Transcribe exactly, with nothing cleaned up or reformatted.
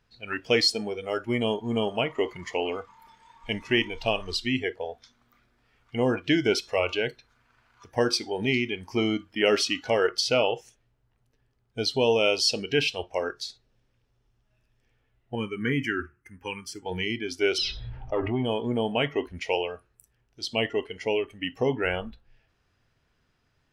and replace them with an Arduino Uno microcontroller and create an autonomous vehicle. In order to do this project, the parts it will need include the R C car itself, as well as some additional parts. One of the major components that we'll need is this Arduino Uno microcontroller. This microcontroller can be programmed